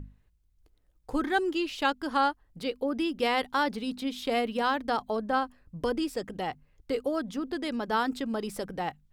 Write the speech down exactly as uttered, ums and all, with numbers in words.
खुर्रम गी शक्क हा जे ओह्‌दी गैर हाजरी च शहरयार दा औह्‌दा बधी सकदा ऐ ते ओह् जुद्ध दे मैदान च मरी सकदा ऐ।